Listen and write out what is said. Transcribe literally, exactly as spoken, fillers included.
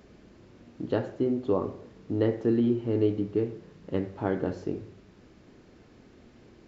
Justin Zhuang Natalie Hennedige and Parga Singh